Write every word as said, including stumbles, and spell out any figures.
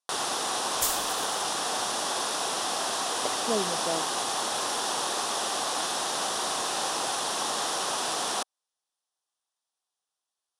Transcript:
Explain yourself.